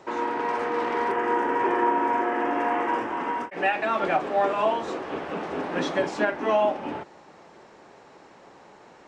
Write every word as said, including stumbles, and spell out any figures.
Back out, we got four of those. Michigan Central.